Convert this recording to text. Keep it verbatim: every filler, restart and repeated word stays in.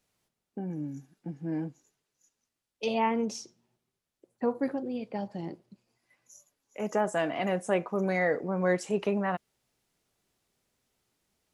Mm, mhm. And so frequently it doesn't. It doesn't, and it's like when we're when we're taking that